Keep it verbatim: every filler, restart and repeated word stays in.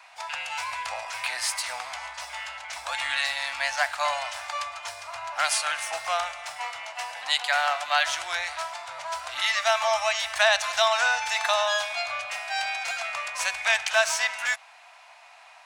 Question, moduler mes accords. Un seul faux pas, un écart mal joué. Il va m'envoyer paître dans le décor. Cette bête-là, c'est plus